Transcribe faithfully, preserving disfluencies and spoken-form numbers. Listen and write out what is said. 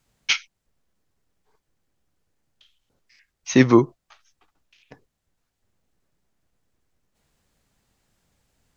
C'est beau.